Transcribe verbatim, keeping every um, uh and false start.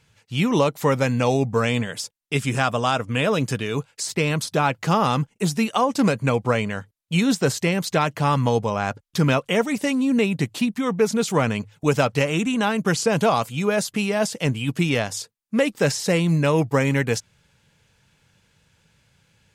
You look for the no-brainers. If you have a lot of mailing to do, Stamps dot com is the ultimate no-brainer. Use the Stamps dot com mobile app to mail everything you need to keep your business running with up to eighty-nine percent off U S P S and U P S. Make the same no-brainer decision.